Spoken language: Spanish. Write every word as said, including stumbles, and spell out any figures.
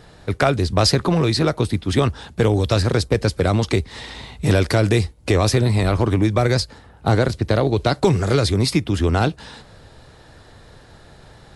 alcaldes, va a ser como lo dice la Constitución, pero Bogotá se respeta. Esperamos que el alcalde, que va a ser el general Jorge Luis Vargas, haga respetar a Bogotá con una relación institucional